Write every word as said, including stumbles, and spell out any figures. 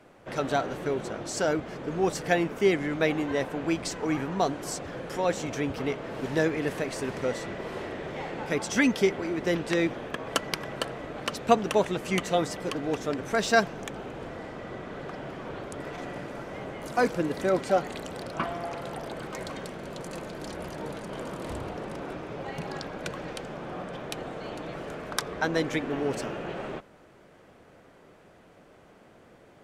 comes out of the filter. So the water can in theory remain in there for weeks or even months prior to you drinking it with no ill effects to the person. Okay, to drink it, what you would then do is pump the bottle a few times to put the water under pressure, open the filter, and then drink the water.